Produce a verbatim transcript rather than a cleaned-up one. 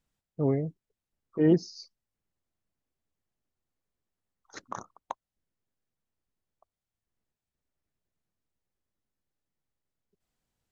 Oui. Et c-